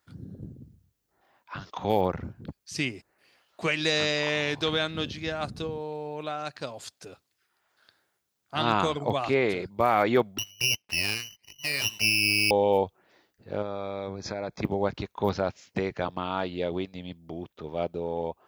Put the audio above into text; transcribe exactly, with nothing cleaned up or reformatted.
Ancora? Sì, quelle Ancora. Dove hanno girato Lara Croft. Angkor ah, Wat. Ok, bah, io uh, sarà tipo qualche cosa azteca, maya, quindi mi butto, vado